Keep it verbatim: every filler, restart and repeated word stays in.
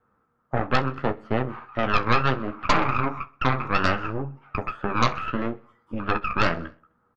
En dame chrétienne, elle revenait toujours tondre la joue pour se morceler une autre veine.